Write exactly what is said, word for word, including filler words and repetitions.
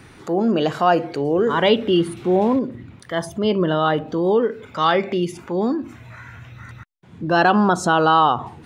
spoon மிளகாய்த்தூள், அரை teaspoon Kashmir மிளகாய்த்தூள், கால் டீஸ்பூன் கரம் மசாலா,